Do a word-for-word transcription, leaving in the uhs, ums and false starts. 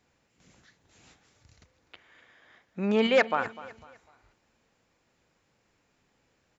Нелепо